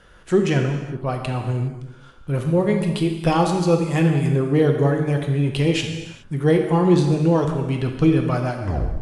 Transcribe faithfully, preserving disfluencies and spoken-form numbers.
"True, General," replied Calhoun, "but if Morgan can keep thousands of the enemy in the rear guarding their communication, the great armies of the North will be depleted by that goal."